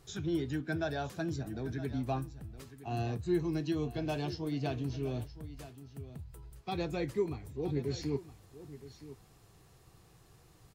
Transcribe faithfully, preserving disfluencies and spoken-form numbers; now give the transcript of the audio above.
视频也就跟大家分享到这个地方，呃，最后呢就跟大家说一下，就是大家在购买火腿的时候。